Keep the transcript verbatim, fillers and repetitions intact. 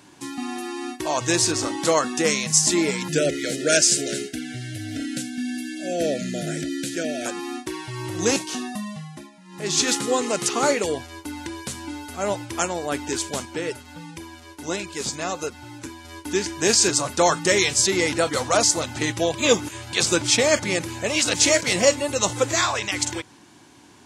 Oh, this is a dark day in C A W wrestling. Oh my god. Lick has just won the title. I don't I don't like this one bit. Link is now the this this is a dark day in C A W wrestling, people. He is the champion, and he's the champion heading into the finale next week.